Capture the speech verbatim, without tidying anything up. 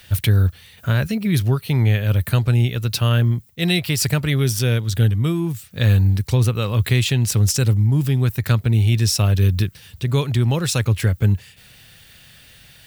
after uh, I think he was working at a company at the time. In any case, the company was uh, was going to move and close up that location. So instead of moving with the company, he decided to go out and do a motorcycle trip. And